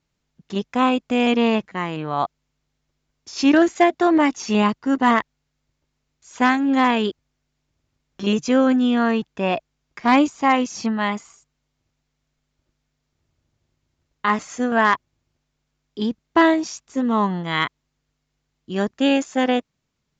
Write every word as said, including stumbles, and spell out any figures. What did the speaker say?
議会定例会を城里町役場さんがい議場において開催します。明日は一般質問が予定され